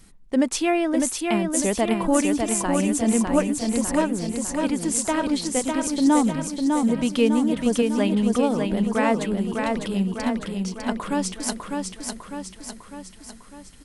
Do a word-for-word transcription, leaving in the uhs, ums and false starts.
The materialists the materialist answer that according to science and importance and discoveries, it is established that it is phenomenal. In the beginning, it was a flaming globe, and gradually it became temperate. A crust was a crust was a crust was a crust was a crust.